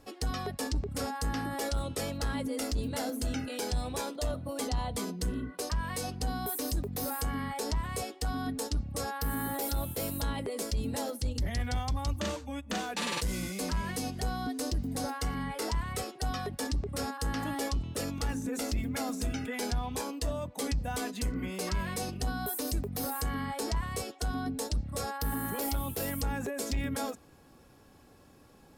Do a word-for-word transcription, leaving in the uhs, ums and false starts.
Not to cry. Não tem mais esse melzinho, quem não mandou cuidar de mim. I got to cry, I got to cry. Não tem mais esse melzinho, quem não mandou cuidar de mim. I got to cry, I got to cry. Não tem mais esse melzinho, quem não mandou cuidar de mim. I got to cry, I got to cry. Não tem mais esse melzinho.